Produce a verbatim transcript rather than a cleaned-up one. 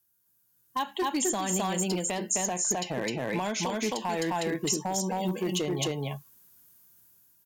After, After resigning, resigning as Defense, Defense Secretary, Secretary Marshall, Marshall retired, retired to his home in Virginia. Virginia.